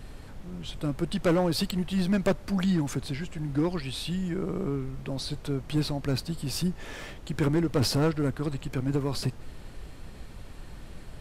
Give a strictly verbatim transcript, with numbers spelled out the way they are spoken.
C'est un petit palan ici qui n'utilise même pas de poulie en fait, c'est juste une gorge ici, euh, dans cette pièce en plastique ici, qui permet le passage de la corde et qui permet d'avoir ces